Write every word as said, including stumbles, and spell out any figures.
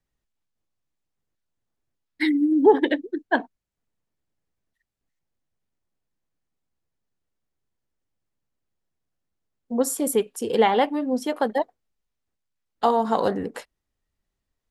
بصي يا ستي، العلاج بالموسيقى ده، اه هقولك.